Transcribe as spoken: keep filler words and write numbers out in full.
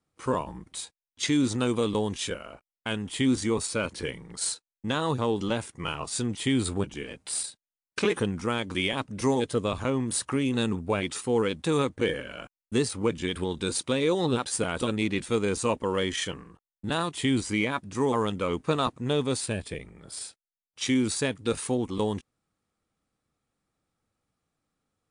Prompt. Choose Nova Launcher and choose your settings. Now hold left mouse and choose widgets. Click and drag the app drawer to the home screen and wait for it to appear. This widget will display all apps that are needed for this operation. Now choose the app drawer and open up Nova Settings. Choose Set Default Launch.